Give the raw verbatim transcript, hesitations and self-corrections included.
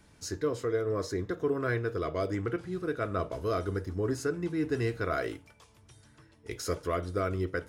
සිට ඔස්ට්‍රේලියානු වාසීන්ට කොරෝනා එන්නත ලබා දීමට පියවර ගන්නා බව අගමැති මොරිසන් නිවේදනය කරයි. එක්සත් රාජධානියේ පැතිරෙන